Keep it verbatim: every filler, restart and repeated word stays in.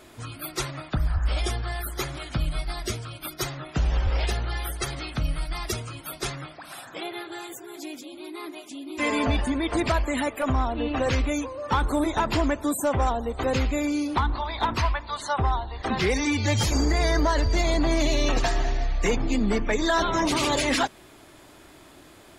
तेरी मीठी मीठी बातें है कमाल कर गई, आंखों ही आंखों में तू सवाल कर गई, आंखों ही आंखों में तू सवाल कर गई। दिल्ली दे किन्ने मरदे ने ते किन्ने पहला तुम्हारे